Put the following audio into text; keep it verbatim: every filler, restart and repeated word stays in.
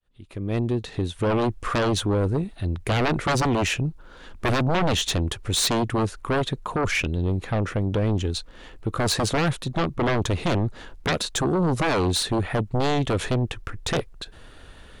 He commended his very praiseworthy and gallant resolution, but admonished him to proceed with greater caution in encountering dangers, because his life did not belong to him, but to all those who had need of him to protect.